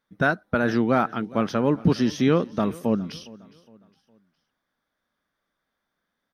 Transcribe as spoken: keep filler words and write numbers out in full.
per a jugar en qualsevol posició del fons.